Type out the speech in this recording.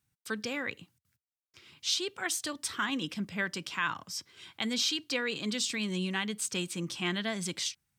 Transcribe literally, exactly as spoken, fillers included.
for dairy. Sheep are still tiny compared to cows, and the sheep dairy industry in the United States and Canada is extremely